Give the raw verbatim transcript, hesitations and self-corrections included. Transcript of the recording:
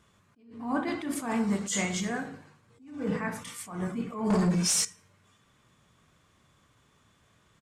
In order to find the treasure, you will have to follow the omens.